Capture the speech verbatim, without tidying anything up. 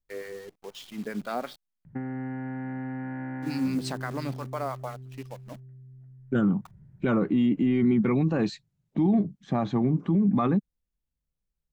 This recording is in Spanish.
eh, pues intentar mm, sacar lo mejor para, para tus hijos, ¿no? Claro, claro. Y, y mi pregunta es, tú, o sea, según tú, ¿vale?